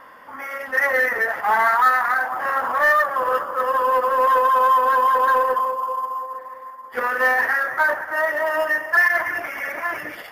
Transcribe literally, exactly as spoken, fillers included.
मेरे हाथ हो तो जो रहमत